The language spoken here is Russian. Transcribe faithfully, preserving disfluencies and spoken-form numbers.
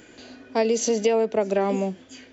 алиса сделай программу